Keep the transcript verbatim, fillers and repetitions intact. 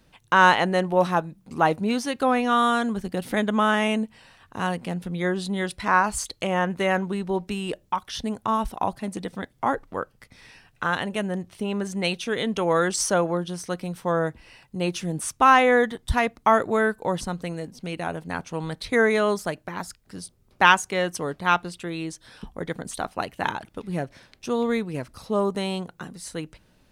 Uh, and then we'll have live music going on with a good friend of mine, uh, again, from years and years past. And then we will be auctioning off all kinds of different artwork. Uh, and again, the theme is nature indoors. So we're just looking for nature-inspired type artwork or something that's made out of natural materials like baskets, baskets or tapestries or different stuff like that. But we have jewelry, we have clothing, obviously